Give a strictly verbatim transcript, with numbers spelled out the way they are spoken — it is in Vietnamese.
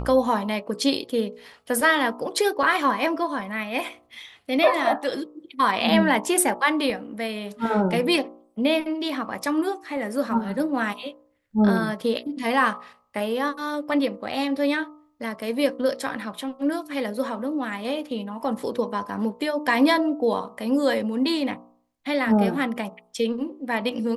Câu hỏi này của chị thì thật ra là cũng chưa có ai hỏi em câu hỏi này ấy. Thế nên là tự dưng chị hỏi Ừ. em là chia sẻ quan điểm về cái Ừ. việc nên đi học ở trong nước hay là du Ừ. học ở nước ngoài ấy. Ừ. Ờ, thì em thấy là cái ờ, quan điểm của em thôi nhá, là cái việc lựa chọn học trong nước hay là du học nước ngoài ấy thì nó còn phụ thuộc vào cả mục tiêu cá nhân của cái người muốn đi này, hay là cái Ừ. hoàn cảnh chính và định hướng